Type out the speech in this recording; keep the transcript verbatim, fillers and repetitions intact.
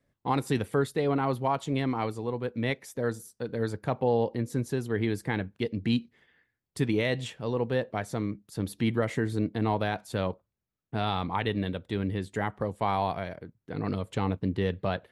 honestly, the first day when I was watching him, I was a little bit mixed. There's there's a couple instances where he was kind of getting beat to the edge a little bit by some some speed rushers and, and all that. So um, I didn't end up doing his draft profile. I, I don't know if Jonathan did, but